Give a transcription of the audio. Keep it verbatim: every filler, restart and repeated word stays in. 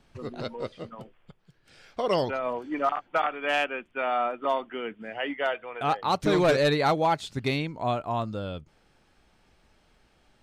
really emotional. Hold on. So, you know, outside of that, it's, uh, it's all good, man. How you guys doing today? I, I'll tell you what, Eddie, I watched the game on, on the